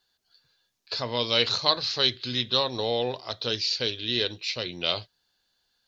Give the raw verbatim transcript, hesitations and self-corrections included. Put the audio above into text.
Cafodd ei chorff ei gludo nôl at ei theulu yn Tsieina.